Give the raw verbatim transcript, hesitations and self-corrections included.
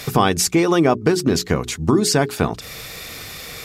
Scaling Up business coach Bruce Eckfeldt.